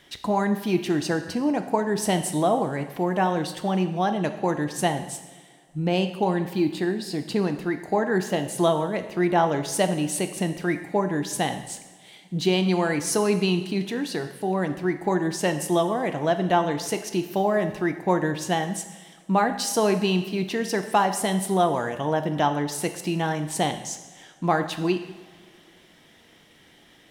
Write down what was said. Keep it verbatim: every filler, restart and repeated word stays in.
Corn futures are two and a quarter cents lower at four dollars twenty-one and a quarter cents. May corn futures are two and three quarter cents lower at three dollars seventy-six and three quarter cents. January soybean futures are four and three quarter cents lower at eleven dollars sixty-four and three quarter cents. March soybean futures are five cents lower at eleven dollars sixty-nine cents. March wheat